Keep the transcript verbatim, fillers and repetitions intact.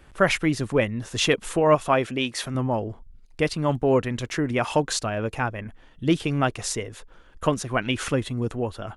Fresh breeze of wind, the ship four or five leagues from the mole, getting on board into truly a hog-sty of a cabin, leaking like a sieve, consequently floating with water.